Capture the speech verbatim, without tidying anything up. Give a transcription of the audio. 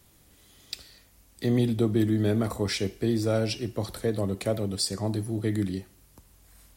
Émile Daubé lui-même accrochait paysages et portraits dans le cadre de ses rendez-vous réguliers.